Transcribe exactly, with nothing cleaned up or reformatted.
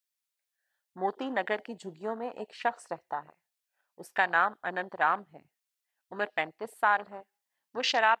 موتی نگر کی جھگیوں میں ایک شخص رہتا ہے۔ اس کا نام اننت رام ہے۔ عمر پینتیس سال ہے۔ وہ شراب